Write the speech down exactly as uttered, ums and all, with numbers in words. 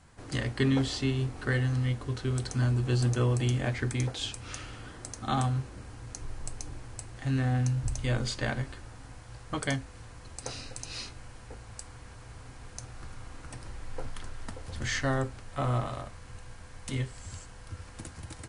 yeah, G N U C greater than or equal to, it's going to have the visibility attributes. Um, and then, yeah, the static. Okay. So sharp, uh, if